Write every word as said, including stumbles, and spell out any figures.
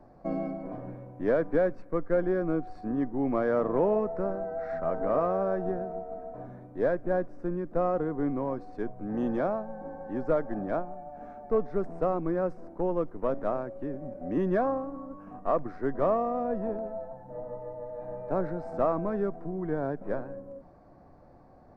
И опять по колено в снегу моя рота шагает, и опять санитары выносят меня из огня. Тот же самый осколок в атаке меня обжигает. Та же самая пуля опять